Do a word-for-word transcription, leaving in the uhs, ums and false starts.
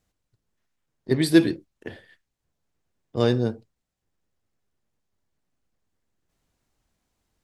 E biz de bir aynen.